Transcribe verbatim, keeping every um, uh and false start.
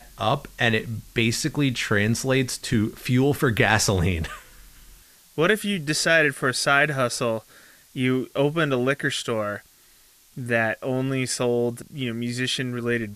up and it basically translates to fuel for gasoline. What if you decided for a side hustle, you opened a liquor store that only sold, you know, musician related